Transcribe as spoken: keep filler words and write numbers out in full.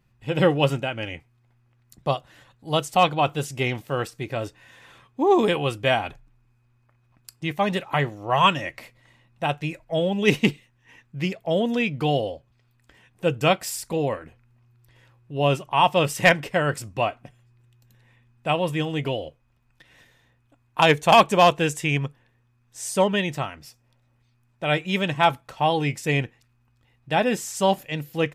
there wasn't that many. But let's talk about this game first because, woo, it was bad. Do you find it ironic that the only, the only goal the Ducks scored was off of Sam Carrick's butt? That was the only goal. I've talked about this team so many times that I even have colleagues saying, that is self-inflicted